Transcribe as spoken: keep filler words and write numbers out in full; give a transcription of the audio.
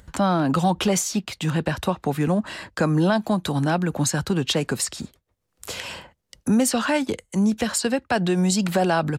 un grand classique du répertoire pour violon comme l'incontournable concerto de Tchaïkovski. Mes oreilles n'y percevaient pas de musique valable